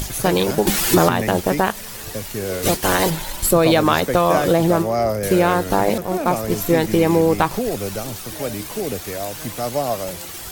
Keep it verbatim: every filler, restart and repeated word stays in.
tässä niin kuin mä laitan tätä jotain soijamaitoa lehmän sijaan tai on kasvissyöntiä ja muuta.